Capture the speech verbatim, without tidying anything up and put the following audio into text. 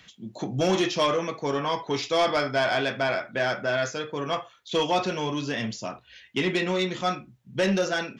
موج چهارم کرونا، کشتار و در در در اثر کرونا، سوغات نوروز امسال. یعنی به نوعی میخوان بندازن